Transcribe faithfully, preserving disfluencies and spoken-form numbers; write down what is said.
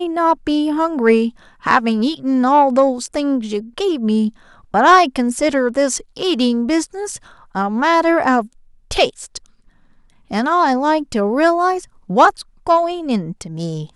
not be hungry, having eaten all those things you gave me, but I consider this eating business a matter of taste, and I like to realize what's going into me.